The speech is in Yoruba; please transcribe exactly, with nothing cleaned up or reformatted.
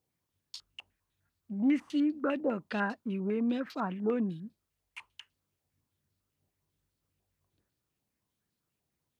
Bísí gbọ́dọ̀ ka ìwé mẹ́fà lónìí